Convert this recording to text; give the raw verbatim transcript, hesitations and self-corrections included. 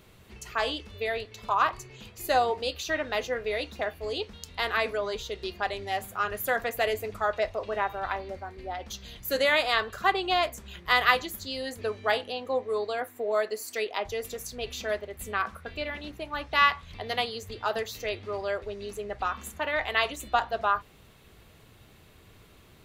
tight, very taut, so make sure to measure very carefully. And I really should be cutting this on a surface that isn't carpet, but whatever, I live on the edge. So there I am cutting it, and I just use the right angle ruler for the straight edges just to make sure that it's not crooked or anything like that. And then I use the other straight ruler when using the box cutter, and I just butt the box